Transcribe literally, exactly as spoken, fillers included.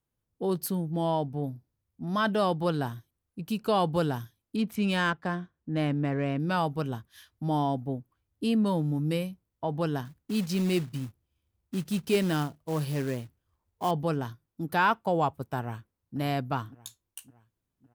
otu ma ọ bụ mmadụ ọbụla ikike ọbụla itinye aka na-emereme ọbụla ma ọ bụ ime omume ọbụla iji mebi ikike na ohere ọbụla nke a kọwapụtara n'ebe a.